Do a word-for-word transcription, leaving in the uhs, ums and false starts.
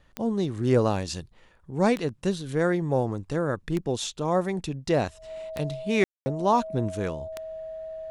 Only realize it. Right at this very moment, there are people starving to death, and here in Lockmanville.